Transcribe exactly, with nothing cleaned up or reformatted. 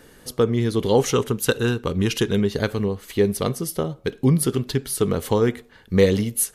Was bei mir hier so draufsteht auf dem Zettel, bei mir steht nämlich einfach nur vierundzwanzigster mit unseren Tipps zum Erfolg, mehr Leads